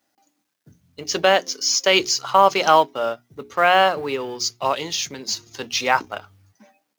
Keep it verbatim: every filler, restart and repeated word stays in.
In Tibet, states Harvey Alper, the prayer wheels are instruments for japa.